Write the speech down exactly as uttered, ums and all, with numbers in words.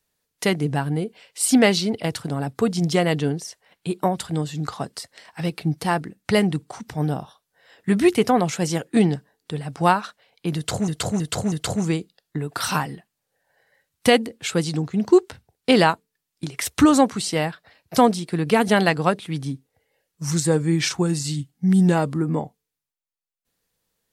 Ted et Barney s'imaginent être dans la peau d'Indiana Jones et entrent dans une grotte avec une table pleine de coupes en or. Le but étant d'en choisir une, de la boire et de, trou- de, trou- de, trou- de trouver le Graal. Ted choisit donc une coupe et là, il explose en poussière tandis que le gardien de la grotte lui dit « Vous avez choisi minablement ».